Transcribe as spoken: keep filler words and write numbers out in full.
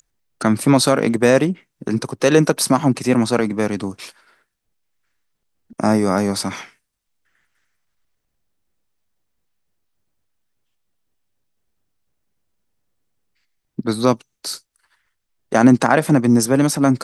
كان في مسار اجباري. انت كنت قايل لي انت بتسمعهم كتير، مسار اجباري دول. ايوه ايوه صح. بالظبط. يعني انت عارف، انا بالنسبه لي مثلا